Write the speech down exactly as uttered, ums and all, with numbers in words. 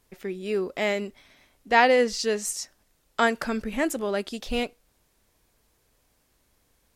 for you. And that is just incomprehensible. Like, you can't